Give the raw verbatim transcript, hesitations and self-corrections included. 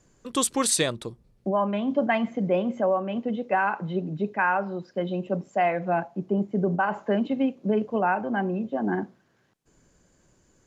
Quantos por cento? O aumento da incidência, o aumento de, de, de casos que a gente observa e tem sido bastante veiculado na mídia, né?